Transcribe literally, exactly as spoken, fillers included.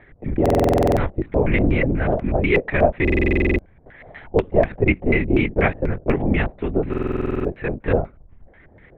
изпълнение на Мария Карафе. От тях трите ви избрахте на първо място да за песента